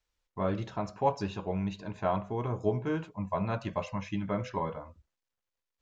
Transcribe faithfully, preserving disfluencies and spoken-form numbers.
Weil die Transportsicherung nicht entfernt wurde, rumpelt und wandert die Waschmaschine beim Schleudern.